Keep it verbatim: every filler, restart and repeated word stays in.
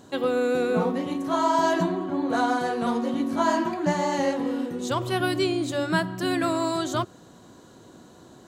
Jean-Pierre dit je matelot, Jean